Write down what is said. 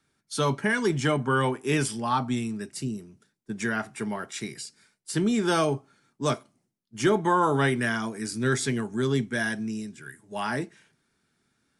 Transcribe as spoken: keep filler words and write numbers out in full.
So apparently Joe Burrow is lobbying the team to draft Ja'Marr Chase. To me, though, look, Joe Burrow right now is nursing a really bad knee injury. Why?